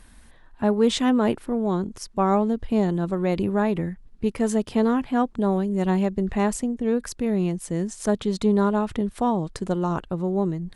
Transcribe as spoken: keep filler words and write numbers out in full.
I wish I might for once borrow the pen of a ready writer, because I cannot help knowing that I have been passing through experiences such as do not often fall to the lot of a woman.